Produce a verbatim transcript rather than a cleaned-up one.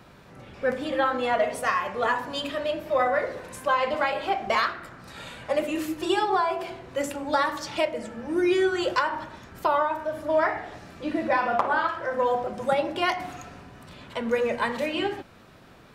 Repeat it on the other side. Left knee coming forward, slide the right hip back. And if you feel like this left hip is really up far off the floor, you could grab a block or roll up a blanket and bring it under you.